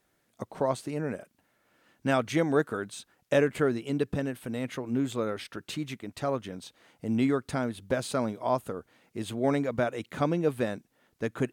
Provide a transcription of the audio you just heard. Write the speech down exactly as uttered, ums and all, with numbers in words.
across the internet. Now, Jim Rickards, editor of the independent financial newsletter Strategic Intelligence and New York Times bestselling author, is warning about a coming event that could